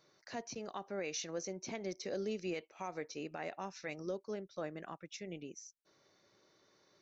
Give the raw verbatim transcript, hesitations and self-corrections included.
cutting operation was intended to alleviate poverty by offering local employment opportunities.